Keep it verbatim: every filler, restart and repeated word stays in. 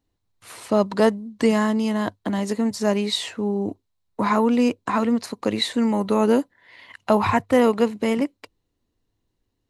فبجد يعني انا انا عايزاكي ما تزعليش و... وحاولي حاولي ما تفكريش في الموضوع ده، او حتى لو جه في بالك